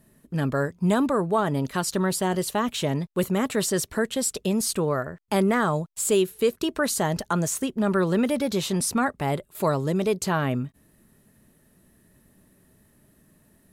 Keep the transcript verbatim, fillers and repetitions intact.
Number, number one in customer satisfaction with mattresses purchased in-store. And now, save fifty percent on the Sleep Number Limited Edition Smart Bed for a limited time.